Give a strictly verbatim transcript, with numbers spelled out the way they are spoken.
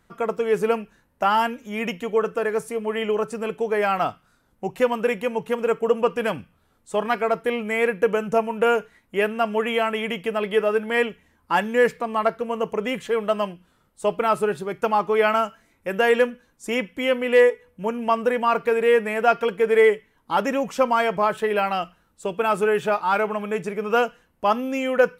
കടത്തു കേസിലും താൻ ഇ ഡിക്ക് കൊടുത്ത രഹസ്യമൊഴിയിൽ ഉറച്ചു നിൽക്കുകയാണ്. മുഖ്യമന്ത്രിക്കും മുഖ്യമന്ത്രിയുടെ കുടുംബത്തിനും സ്വർണ്ണക്കടത്തിൽ നേരിട്ട് ബന്ധമുണ്ട് എന്ന മൊഴിയാണ് ഇ ഡിക്ക് നൽകിയത്. അതിന്മേൽ അന്വേഷണം നടക്കുമെന്ന് പ്രതീക്ഷയുണ്ടെന്നും സ്വപ്ന സുരേഷ് വ്യക്തമാക്കുകയാണ്. എന്തായാലും സി പി എമ്മിലെ മുൻ മന്ത്രിമാർക്കെതിരെ, നേതാക്കൾക്കെതിരെ അതിരൂക്ഷമായ ഭാഷയിലാണ് സ്വപ്ന സുരേഷ് ആരോപണം ഉന്നയിച്ചിരിക്കുന്നത്. പന്നിയുടെ